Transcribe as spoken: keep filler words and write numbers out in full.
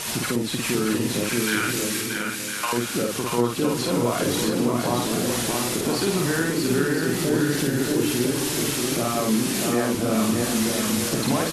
between securities and uh, proposed to incentivize it when possible. But this is a very, very, very important issue, um, and, um, and um, it's my